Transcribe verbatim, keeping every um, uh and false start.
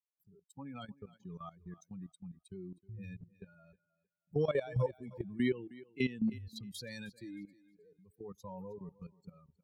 the twenty-ninth of July here, twenty twenty-two, and uh, boy, I hope we can reel in some sanity before it's all over. But uh,